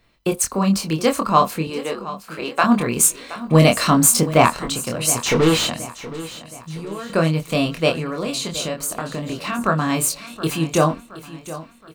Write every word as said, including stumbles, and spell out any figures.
it's going to be difficult for you to create boundaries when it comes to that particular situation. You're going to think that your relationships are going to be compromised if you don't, if you don't